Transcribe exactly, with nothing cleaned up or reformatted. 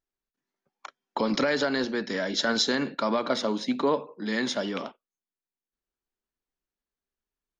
Kontraesanez betea izan zen Cabacas auziko lehen saioa.